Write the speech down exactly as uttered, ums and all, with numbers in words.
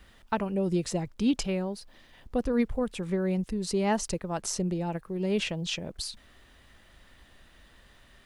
I don't know the exact details, but the reports are very enthusiastic about symbiotic relationships.